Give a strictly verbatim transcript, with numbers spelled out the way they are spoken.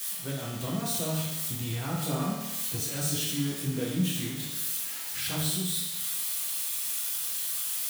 Wenn am Donnerstag die Hertha das erste Spiel in Berlin spielt, schaffst du es